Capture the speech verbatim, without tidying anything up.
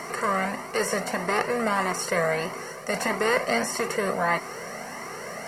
is a Tibetan monastery. The Tibet Institute writes